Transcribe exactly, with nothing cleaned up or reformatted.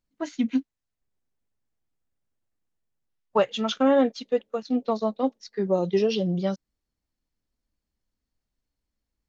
Possible. Ouais, je mange quand même un petit peu de poisson de temps en temps parce que bah, déjà j'aime bien.